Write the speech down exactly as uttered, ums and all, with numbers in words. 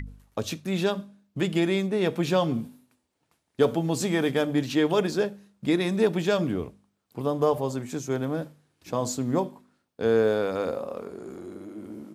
açıklayacağım ve gereğinde yapacağım. Yapılması gereken bir şey var ise gereğinde yapacağım diyorum. Buradan daha fazla bir şey söyleme şansım yok. Ee,